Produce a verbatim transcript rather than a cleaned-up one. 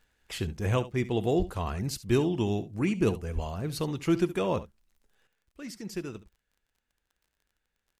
to help people of all kinds build or rebuild their lives on the truth of God. Please consider the